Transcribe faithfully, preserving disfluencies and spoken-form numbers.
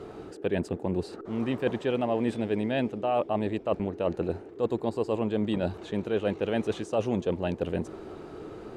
experiență în condus. Din fericire n-am avut niciun eveniment, dar am evitat multe altele. Totul constă să ajungem bine și întregi la intervenție și să ajungem la intervenție.